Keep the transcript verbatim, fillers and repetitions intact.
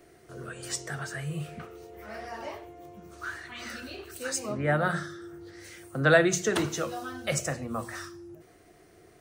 Pablo, ahí estabas ahí. Madre mía, fastidiada. Cuando la he visto he dicho, esta es mi moca.